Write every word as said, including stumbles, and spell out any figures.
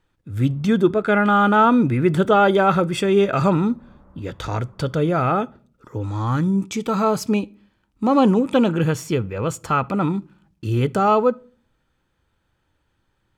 विद्युदुपकरणानां विविधतायाः विषये अहं यथार्थतया रोमाञ्चितः अस्मि। मम नूतनगृहस्य व्यवस्थापनम् एतावत्